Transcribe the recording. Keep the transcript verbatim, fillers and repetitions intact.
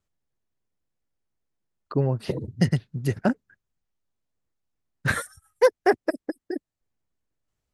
Como que ya.